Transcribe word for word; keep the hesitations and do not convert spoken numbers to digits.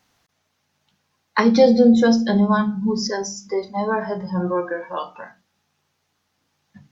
I just don't trust anyone who says they've never had a hamburger helper.